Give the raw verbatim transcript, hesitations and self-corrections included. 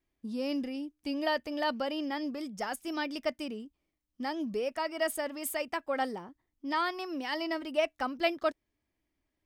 ಏನ್ರಿ ತಿಂಗ್ಳಾ ತಿಂಗ್ಳಾ ಬರೀ ನನ್ ಬಿಲ್ ಜಾಸ್ತಿ ಮಾಡ್ಲಿಕತ್ತೀರಿ, ನಂಗ್ ಬೇಕಾಗಿರ ಸರ್ವೀಸ್ ಸೈತ ಕೊಡಲ್ಲಾ, ನಾ ನಿಮ್ ಮ್ಯಾಲಿನವ್ರಿಗಿ ಕಂಪ್ಲೇಂಟ್ ಕೊಡ್ತಿನಿ.